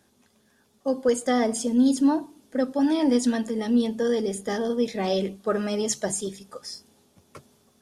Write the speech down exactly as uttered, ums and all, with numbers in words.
Opuesta al sionismo, propone el desmantelamiento del Estado de Israel por medios pacíficos.